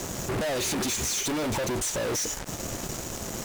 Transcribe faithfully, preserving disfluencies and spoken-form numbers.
Ja, ich finde die Stimme im Portal zwei ist